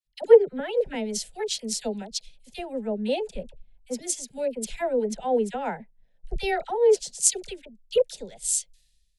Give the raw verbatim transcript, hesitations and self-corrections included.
I wouldn't mind my misfortunes so much if they were romantic, as Missus Morgan's heroines always are, but they are always just simply ridiculous.